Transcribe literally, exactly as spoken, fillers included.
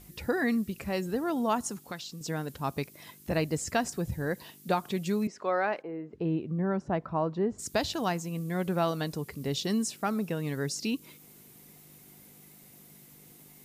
turn because there were lots of questions around the topic that I discussed with her. Doctor Julie Skora is a neuropsychologist specializing in neurodevelopmental conditions from McGill University.